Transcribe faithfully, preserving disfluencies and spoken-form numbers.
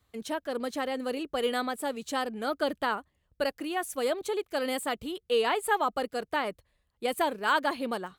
त्यांच्या कर्मचाऱ्यांवरील परिणामाचा विचार न करता प्रक्रिया स्वयंचलित करण्यासाठी ए.आय.चा वापर करतायत याचा राग आहे मला.